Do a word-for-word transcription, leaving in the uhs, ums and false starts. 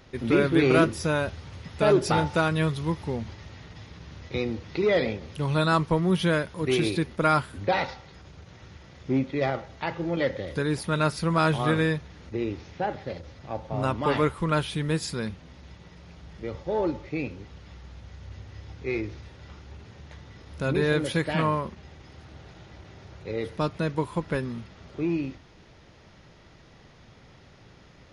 To je vibrace transcendentálního zvuku. Tohle nám pomůže očistit prach, který jsme nashromáždili na povrchu naší mysli. Tady je všechno špatné pochopení.